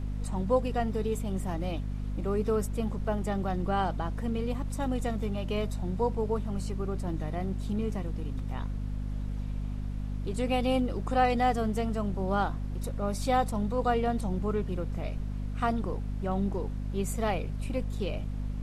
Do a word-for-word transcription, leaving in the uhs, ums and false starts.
정보기관들이 생산해 로이드 오스틴 국방장관과 마크 밀리 합참의장 등에게 정보보고 형식으로 전달한 기밀 자료들입니다. 이 중에는 우크라이나 전쟁 정보와 러시아 정부 관련 정보를 비롯해 한국, 영국, 이스라엘, 튀르키예,